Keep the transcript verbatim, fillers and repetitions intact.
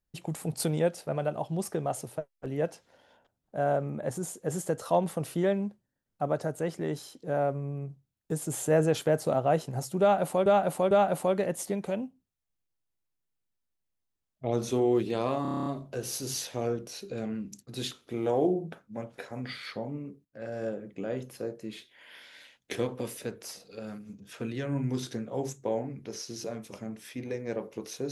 nicht gut funktioniert, weil man dann auch Muskelmasse verliert. Ähm, es ist es ist der Traum von vielen, aber tatsächlich, ähm, ist es sehr, sehr schwer zu erreichen. Hast du da Erfolge Erfolge Erfolge erzielen können? Also ja, es ist halt, ähm, also ich glaube, man kann schon äh, gleichzeitig Körperfett ähm, verlieren und Muskeln aufbauen. Das ist einfach ein viel längerer Prozess.